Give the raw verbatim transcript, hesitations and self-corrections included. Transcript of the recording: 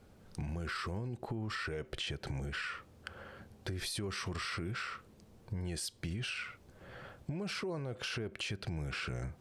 Мышонку шепчет мышь: «Ты все шуршишь? Не спишь?» Мышонок шепчет мыши: